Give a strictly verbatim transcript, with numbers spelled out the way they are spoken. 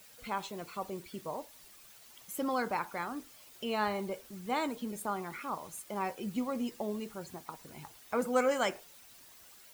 passion of helping people, similar background. And then it came to selling our house. And I, you were the only person that popped in my head. I was literally like,